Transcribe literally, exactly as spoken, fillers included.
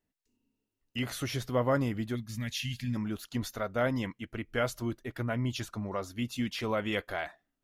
Их существование ведет к значительным людским страданиям и препятствует экономическому развитию человека.